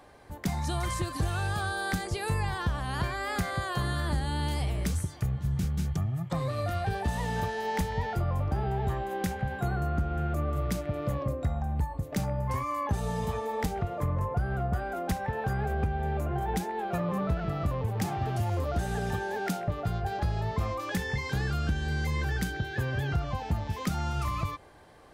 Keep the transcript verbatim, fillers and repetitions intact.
Don't you close your eyes.